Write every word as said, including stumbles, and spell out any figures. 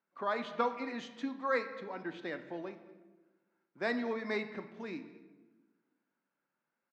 Christ, though it is too great to understand fully, then you will be made complete.